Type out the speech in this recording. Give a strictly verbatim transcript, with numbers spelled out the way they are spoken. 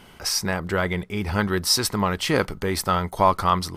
a Snapdragon eight hundred system on a chip based on Qualcomm's